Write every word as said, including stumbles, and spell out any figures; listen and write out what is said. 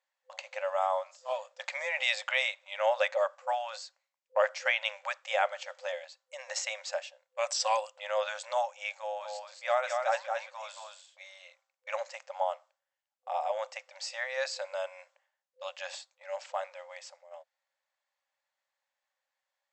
kick it around. Oh, the community is great, you know, like our pros are training with the amateur players in the same session. That's solid. You know, there's no egos. To be honest, guys with egos, we, we don't take them on. Uh, I won't take them serious, and then they'll just, you know, find their way somewhere else.